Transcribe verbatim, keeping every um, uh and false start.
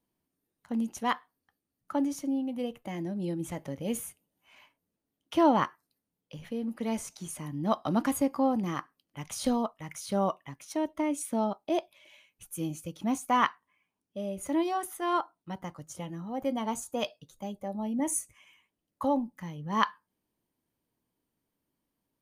こんにちは。コンディショニングディレクターの三代美里です。今日は エフエム 倉敷さんのおまかせコーナー、楽勝、楽勝、楽勝体操へ出演してきました。えー、その様子をまたこちらの方で流していきたいと思います。今回は